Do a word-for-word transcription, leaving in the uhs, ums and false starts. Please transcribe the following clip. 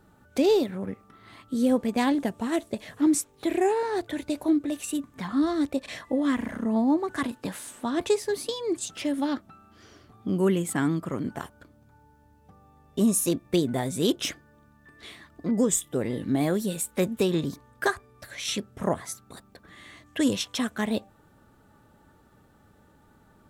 Terul, eu pe de altă parte am straturi de complexitate, o aromă care te face să simți ceva. Guli s-a încruntat. Insipidă, zici? Gustul meu este delicat și proaspăt. Tu ești cea care...